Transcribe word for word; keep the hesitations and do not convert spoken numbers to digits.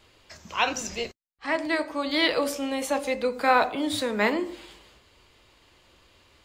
طعم زبيب. هاد لو كولي وصلني صافي دوكا اون سيمين.